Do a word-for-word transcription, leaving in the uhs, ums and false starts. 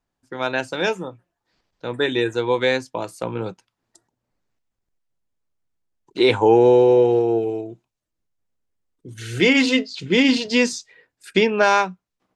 Firmar nessa mesmo? Então, beleza, eu vou ver a resposta, só um minuto. Errou! Vigidis Fina